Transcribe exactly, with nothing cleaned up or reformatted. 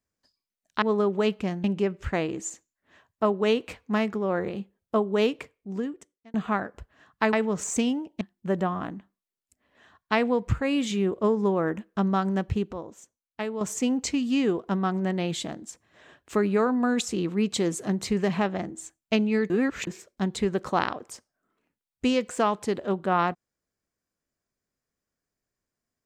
I will awaken and give praise. Awake, my glory. Awake, lute and harp. I will sing in the dawn. I will praise you, O Lord, among the peoples. I will sing to you among the nations. For your mercy reaches unto the heavens, and your truth unto the clouds. Be exalted, O God,